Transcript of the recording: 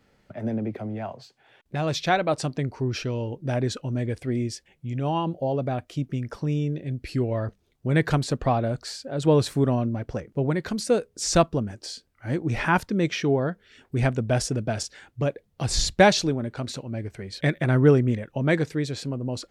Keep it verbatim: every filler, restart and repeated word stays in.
and then they become yells. Now let's chat about something crucial, that is omega threes. You know I'm all about keeping clean and pure when it comes to products as well as food on my plate. But when it comes to supplements, right, we have to make sure we have the best of the best, but especially when it comes to omega threes. And, and I really mean it. Omega threes are some of the most